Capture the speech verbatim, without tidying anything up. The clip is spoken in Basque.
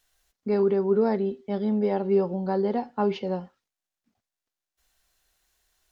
Geure buruari egin behar diogun galdera hauxe da.